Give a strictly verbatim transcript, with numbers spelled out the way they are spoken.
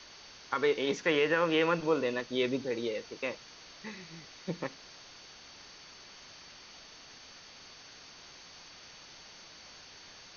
अबे इसका ये जवाब ये मत बोल देना कि ये भी घड़ी है, ठीक है।